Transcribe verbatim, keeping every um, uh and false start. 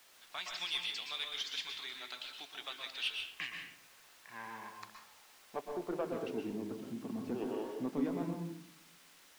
Państwo nie widzą, no ale jak już jesteśmy tutaj na takich półprywatnych też... No półprywatnych też mówimy o takich informacjach. No to ja mam